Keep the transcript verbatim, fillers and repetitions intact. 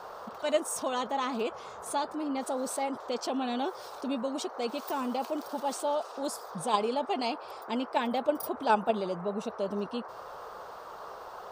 पर्यंत सोळा तर आहेत. सात महिन्याचा ऊस आहे. त्याच्या मनानं तुम्ही बघू शकता की कांड्या पण खूप असं ऊस जाडीला पण आहे आणि कांड्या पण खूप लांब पडलेल्या आहेत. बघू शकता तुम्ही की